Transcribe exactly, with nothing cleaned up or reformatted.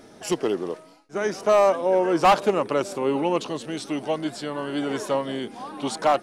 Super je bilo. Zaista ovaj, zahtevna predstava i u glumačkom smislu i u kondicionalnom, vidjeli ste oni tu skaču.